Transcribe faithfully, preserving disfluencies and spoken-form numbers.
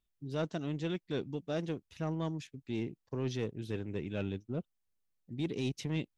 Zaten öncelikle bu bence planlanmış bir, bir proje üzerinde ilerlediler. Bir eğitimi